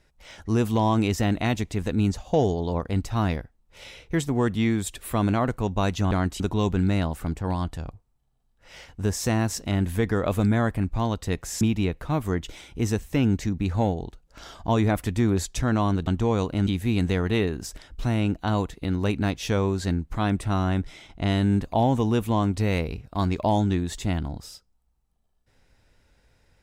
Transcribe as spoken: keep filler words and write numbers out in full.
Live long is an adjective that means whole or entire. Here's the word used from an article by John Darnty, The Globe and Mail from Toronto. The sass and vigor of American politics media coverage is a thing to behold. All you have to do is turn on the Don Doyle M T V and there it is, playing out in late-night shows in prime time and all the livelong day on the all-news channels.